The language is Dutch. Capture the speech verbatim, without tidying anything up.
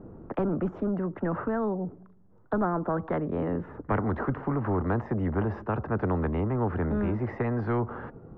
En misschien doe ik nog wel een aantal carrières. Maar het moet goed voelen voor mensen die willen starten met een onderneming of erin hmm. bezig zijn. Zo.